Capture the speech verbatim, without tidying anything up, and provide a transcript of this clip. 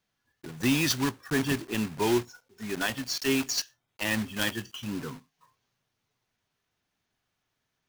These were printed in both the United States and United Kingdom.